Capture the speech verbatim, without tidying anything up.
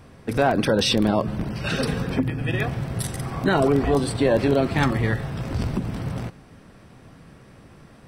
like that and try to shim out. Should we do the video? No, we'll just, yeah, do it on camera here.